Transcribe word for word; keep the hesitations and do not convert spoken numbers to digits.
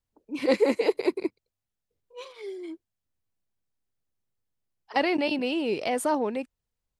अरे नहीं नहीं, ऐसा होने